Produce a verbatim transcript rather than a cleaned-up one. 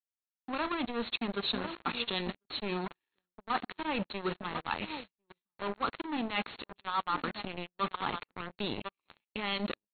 what I want to do is transition this question to what could I do with my life? Or what could my next job opportunity look like or be? And